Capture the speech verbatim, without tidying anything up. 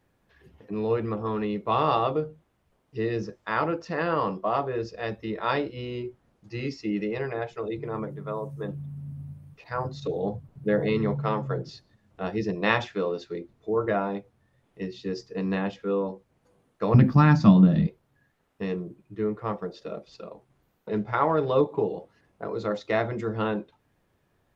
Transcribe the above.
And Lloyd Mahoney. Bob is out of town. Bob is at the I E D C, the International Economic Development Council, their annual conference. Uh, he's in Nashville this week. Poor guy is just in Nashville going to class all day and doing conference stuff. So Empower Local. That was our scavenger hunt